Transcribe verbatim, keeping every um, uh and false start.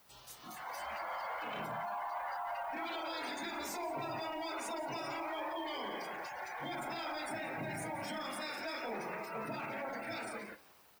What's